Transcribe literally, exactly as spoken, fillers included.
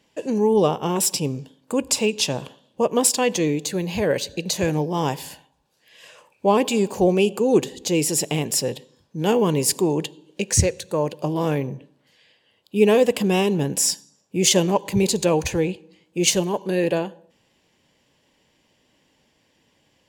A certain ruler asked him, "Good teacher, what must I do to inherit eternal life?" "Why do you call me good?" Jesus answered. "No one is good except God alone. You know the commandments. You shall not commit adultery. You shall not murder.